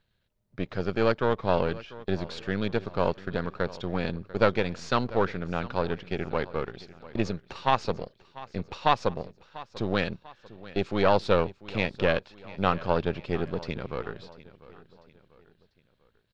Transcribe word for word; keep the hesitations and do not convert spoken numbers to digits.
Because of the Electoral College, it is extremely difficult for Democrats to win without getting some portion of non-college educated white voters. It is impossible, impossible to win if we also can't get non-college educated Latino voters.